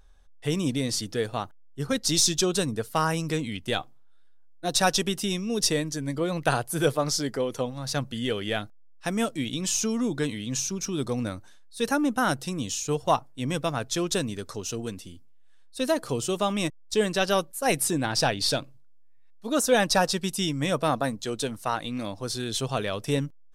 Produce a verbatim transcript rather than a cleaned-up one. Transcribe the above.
陪你练习对话，也会及时纠正你的发音跟语调。那 ChatGPT 目前只能够用打字的方式沟通，像笔友一样，还没有语音输入跟语音输出的功能，所以它没办法听你说话，也没有办法纠正你的口说问题。所以在口说方面，真人家教再次拿下一胜。不过虽然 ChatGPT 没有办法帮你纠正发音哦，或是说话聊天，